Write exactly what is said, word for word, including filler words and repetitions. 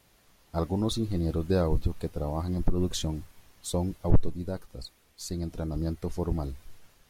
Algunos ingenieros de audio que trabajan en producción son autodidactas, sin entrenamiento formal.